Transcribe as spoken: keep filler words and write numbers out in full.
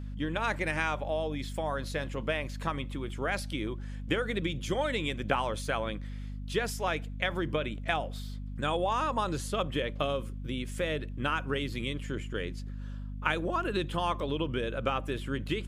You're not going to have all these foreign central banks coming to its rescue. They're going to be joining in the dollar selling just like everybody else. Now, while I'm on the subject of the Fed not raising interest rates, I wanted to talk a little bit about this ridiculous